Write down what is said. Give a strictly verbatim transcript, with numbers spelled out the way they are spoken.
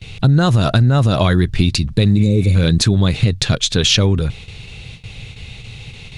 Another, another, I repeated, bending over her until my head touched her shoulder.